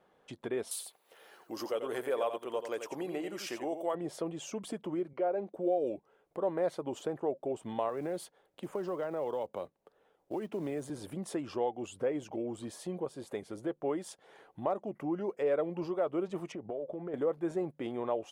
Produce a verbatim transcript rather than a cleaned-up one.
vinte e três. O jogador revelado pelo Atlético Mineiro chegou com a missão de substituir Garankuol, promessa do Central Coast Mariners, que foi jogar na Europa. Oito meses, vinte e seis jogos, dez gols e cinco assistências depois, Marco Túlio era um dos jogadores de futebol com melhor desempenho na Austrália.